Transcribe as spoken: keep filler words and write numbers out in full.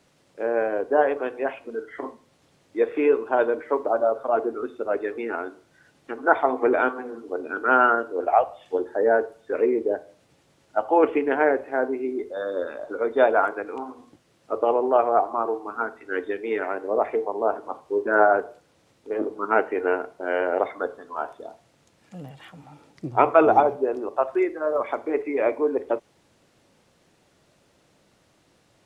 دائما يحمل الحب، يفيض هذا الحب على أفراد الأسرة جميعا، يمنحهم الأمن والأمان والعطف والحياة السعيدة. أقول في نهاية هذه العجالة عن الأم: أطال الله أعمار أمهاتنا جميعا، ورحم الله المفقودات من أمهاتنا رحمة واسعة. الله يرحمهم. أما القصيدة لو حبيتي أقول لك